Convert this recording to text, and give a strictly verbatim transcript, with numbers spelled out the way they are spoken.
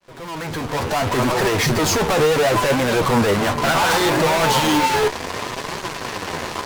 È un momento importante di crescita. Il suo parere al termine del convegno? Ho detto oggi